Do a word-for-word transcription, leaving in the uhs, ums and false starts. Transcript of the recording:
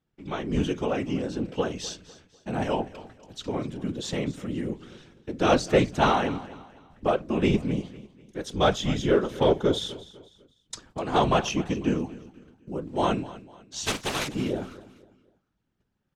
my musical ideas in place, and I hope it's going to do the same for you. It does take time, but believe me, it's much easier to focus on how much you can do with one simple idea.